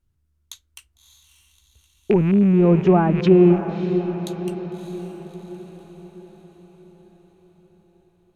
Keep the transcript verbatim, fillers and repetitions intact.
Òní ni ọjọ́ Ajé.